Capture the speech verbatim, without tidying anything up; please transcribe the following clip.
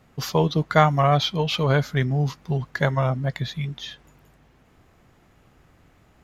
Telephoto cameras also have removable camera magazines.